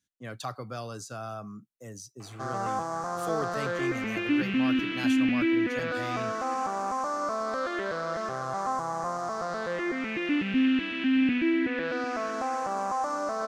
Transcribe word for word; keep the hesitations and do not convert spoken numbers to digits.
you know, Taco Bell is um, is is really forward thinking, and they have a great market, national marketing campaign.